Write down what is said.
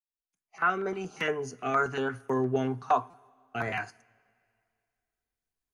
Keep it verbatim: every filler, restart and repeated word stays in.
"How many hens are there for one cock?" I asked.